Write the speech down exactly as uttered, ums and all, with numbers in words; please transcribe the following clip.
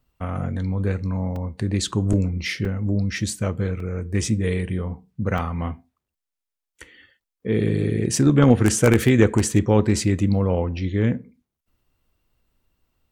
nel moderno tedesco Wunsch. Wunsch sta per desiderio, brama. E se dobbiamo prestare fede a queste ipotesi etimologiche,